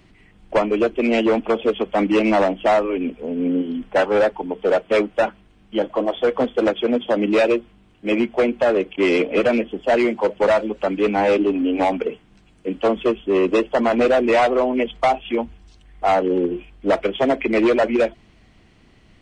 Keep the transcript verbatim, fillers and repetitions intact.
cuando ya tenía yo un proceso también avanzado en, en mi carrera como terapeuta, y al conocer constelaciones familiares me di cuenta de que era necesario incorporarlo también a él en mi nombre. Entonces, eh, de esta manera le abro un espacio a la persona que me dio la vida